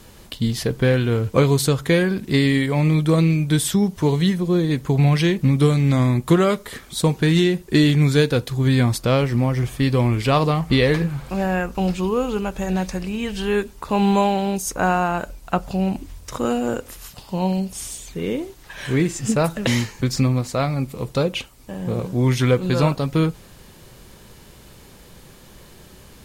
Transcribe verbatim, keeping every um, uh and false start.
qui s'appelle Eurocircle, et on nous donne des sous pour vivre et pour manger. On nous donne un coloc sans payer et ils nous aident à trouver un stage. Moi, je le fais dans le jardin. Et elle euh, Bonjour, je m'appelle Nathalie. Je commence à apprendre français. Oui, c'est ça. Willst du noch was sagen auf Deutsch? Euh, Ou je la présente euh, un peu?